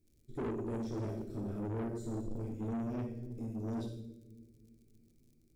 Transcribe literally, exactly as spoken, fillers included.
going to eventually have to come out of there at some point anyway, unless